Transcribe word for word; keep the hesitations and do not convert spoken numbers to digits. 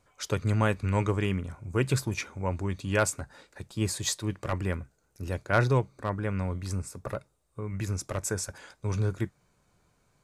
что отнимает много времени. В этих случаях вам будет ясно, какие существуют проблемы. Для каждого проблемного бизнеса, бизнес-процесса нужно закрепить